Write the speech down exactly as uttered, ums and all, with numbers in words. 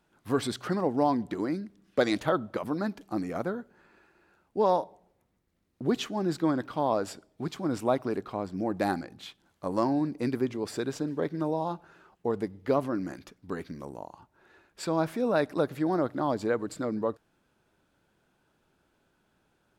versus criminal wrongdoing by the entire government on the other, well, which one is going to cause, which one is likely to cause more damage? A lone individual citizen breaking the law or the government breaking the law? So I feel like, look, if you want to acknowledge that Edward Snowden broke